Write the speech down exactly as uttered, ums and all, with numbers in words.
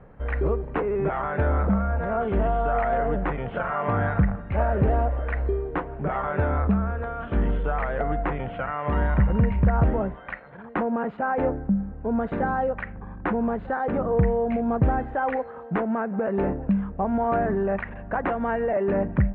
Mama shayo, mama shayo, mama shayo, mama gbasawo, mama gbele, ọmọ ẹlẹ, kájọ máa lẹlẹ.